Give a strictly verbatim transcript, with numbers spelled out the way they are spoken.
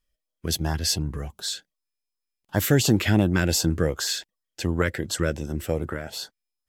was Madison Brooks. I first encountered Madison Brooks through records rather than photographs.